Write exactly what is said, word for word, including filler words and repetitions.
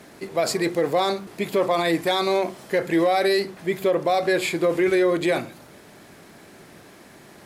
Vasile Pârvan, Victor Panaiteanu, Căprioarei, Victor Babeș și Dobrilă Eugen.